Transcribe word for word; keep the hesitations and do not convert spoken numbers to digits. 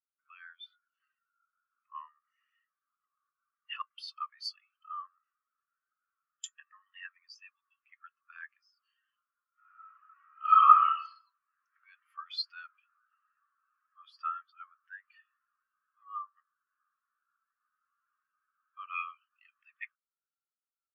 players. Um, helps, obviously. Um, and normally having a stable goalkeeper at the back is uh, a good first step. Most times, I would think. Um, but, uh, yeah, they picked